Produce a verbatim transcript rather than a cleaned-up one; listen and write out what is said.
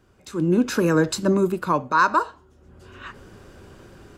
To a new trailer to the movie called Baba.